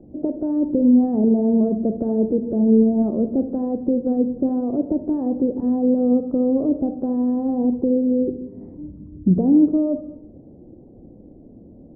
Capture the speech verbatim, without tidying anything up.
Utapati gnanam, utapati panya, utapati vacha, utapati aloko, utapati dangho